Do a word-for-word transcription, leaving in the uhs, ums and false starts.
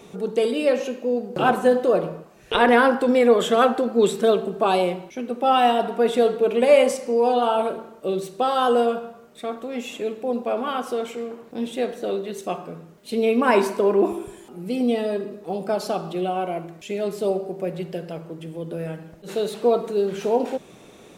butelie și cu arzători. Are altul miros și altul gust, îl cu paie. Și după aia, după ce îl pârlesc, cu ăla îl spală și atunci îl pun pe masă și încep să-l desfacă. Cine-i maistorul? Vine un casap de la Arad și el se ocupă de tăta cu vreo doi ani. Să scot șoncul